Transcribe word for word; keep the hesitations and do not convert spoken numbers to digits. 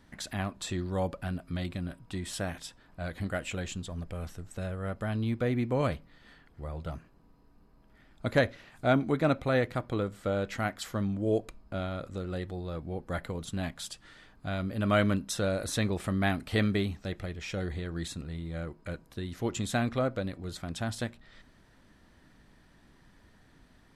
Out to Rob and Megan Doucette. Uh, congratulations on the birth of their uh, brand new baby boy. Well done. Okay, um, we're going to play a couple of uh, tracks from Warp, uh, the label uh, Warp Records next. Um, in a moment, uh, a single from Mount Kimby. They played a show here recently uh, at the Fortune Sound Club, and it was fantastic.